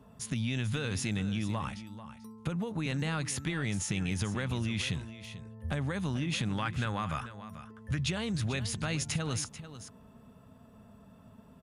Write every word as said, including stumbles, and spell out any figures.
the universe in a new light. But what we are now experiencing is a revolution. A revolution like no other. The James Webb Space Telescope